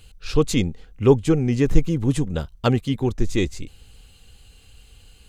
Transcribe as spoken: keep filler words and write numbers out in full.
সচিন, লোকজন নিজে থেকেই বুঝুক না আমি কি করতে চেয়েছি